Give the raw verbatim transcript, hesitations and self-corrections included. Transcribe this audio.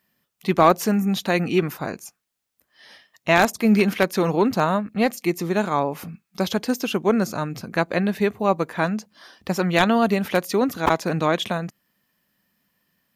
Die Bauzinsen steigen ebenfalls. Erst ging die Inflation runter, jetzt geht sie wieder rauf. Das Statistische Bundesamt gab Ende Februar bekannt, dass im Januar die Inflationsrate in Deutschland